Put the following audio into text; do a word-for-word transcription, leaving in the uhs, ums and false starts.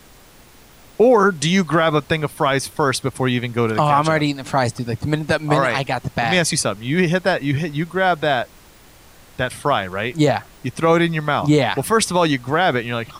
Or do you grab a thing of fries first before you even go to the Oh, ketchup? I'm already eating the fries, dude. Like the minute, the minute right. I got the bag. Let me ask you something. You hit that, you hit, you grab that, that fry, right? Yeah. You throw it in your mouth. Yeah. Well, first of all, you grab it and you're like,